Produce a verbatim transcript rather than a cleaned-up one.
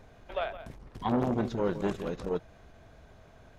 I'm moving towards this way, towards